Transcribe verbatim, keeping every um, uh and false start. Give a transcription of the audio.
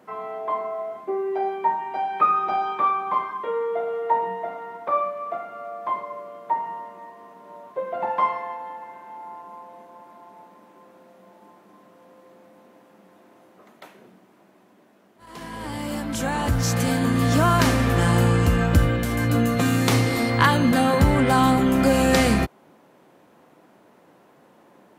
I'm no longer